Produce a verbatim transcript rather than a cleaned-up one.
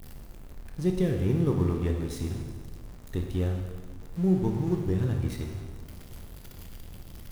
যেতিয়া ঋণ ল'বলগীয়া হৈছিল তেতিয়া মোৰ বহুত বেয়া লাগিছিল।